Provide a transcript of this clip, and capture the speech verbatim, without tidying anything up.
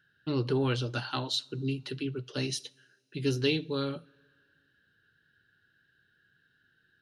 The doors of the house would need to be replaced because they were